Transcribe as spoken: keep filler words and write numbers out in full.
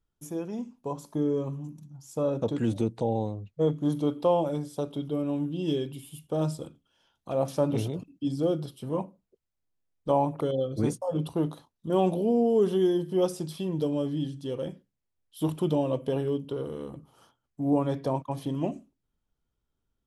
série parce que ça T'as te plus de temps. fait plus de temps et ça te donne envie et du suspense à la fin de euh, chaque mhm. épisode, tu vois. Donc, euh, c'est Oui. ça le truc. Mais en gros, j'ai vu assez de films dans ma vie, je dirais. Surtout dans la période euh, où on était en confinement.